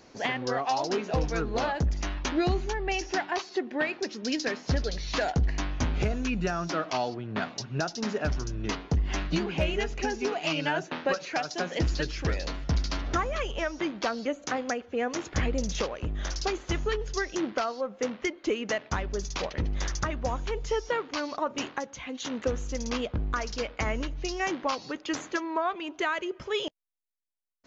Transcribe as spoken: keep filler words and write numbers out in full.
and we're always overlooked. Rules were made for us to break, which leaves our siblings shook. Hand-me-downs are all we know. Nothing's ever new. You hate us cause you ain't us, but trust us, it's the truth. Hi, I am the youngest. I'm my family's pride and joy. My siblings were irrelevant the day that I was born. I walk into the room, all the attention goes to me. I get anything I want with just a mommy, daddy, please.